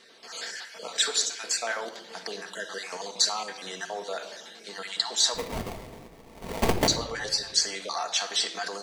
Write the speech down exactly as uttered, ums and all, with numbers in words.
Twisting the tail and doing Gregory Hall's arm, and you know that, you know, you don't celebrate slow heads until you got that championship medal.